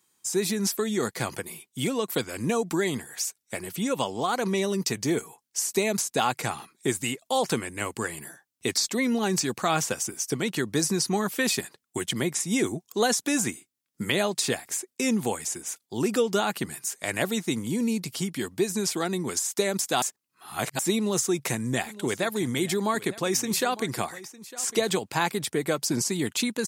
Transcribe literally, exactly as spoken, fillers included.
Decisions for your company. You look for the no-brainers. And if you have a lot of mailing to do, Stamps dot com is the ultimate no-brainer. It streamlines your processes to make your business more efficient, which makes you less busy. Mail checks, invoices, legal documents, and everything you need to keep your business running with Stamps dot com. Seamlessly connect with every major marketplace and shopping cart. Schedule package pickups and see your cheapest